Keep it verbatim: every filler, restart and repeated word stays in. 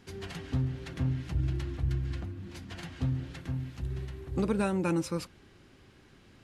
Dobar dan, danas vas